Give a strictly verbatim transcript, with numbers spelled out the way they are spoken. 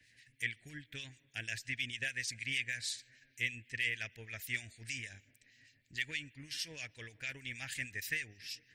el culto a las divinidades griegas entre la población judía. Llegó incluso a colocar una imagen de Zeus